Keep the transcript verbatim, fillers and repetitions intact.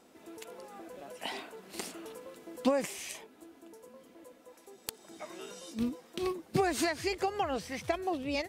Pues, pues así como nos estamos viendo.